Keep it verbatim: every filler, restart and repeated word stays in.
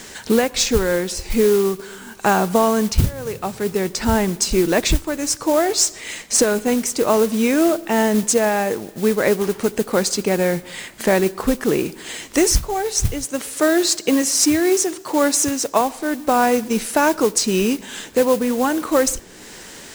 lecturers who uh, voluntarily offered their time to lecture for this course. So thanks to all of you, and uh, we were able to put the course together fairly quickly. This course is the first in a series of courses offered by the faculty. There will be one course